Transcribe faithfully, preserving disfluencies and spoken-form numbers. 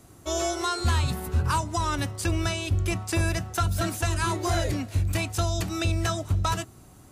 All my life I wanted to make it to the top. Some said I wouldn't, they told me no, but